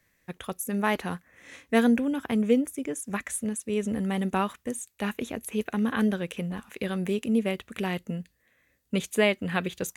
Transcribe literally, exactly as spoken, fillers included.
Sag trotzdem weiter. Während du noch ein winziges, wachsendes Wesen in meinem Bauch bist, darf ich als Hebamme andere Kinder auf ihrem Weg in die Welt begleiten. Nicht selten habe ich das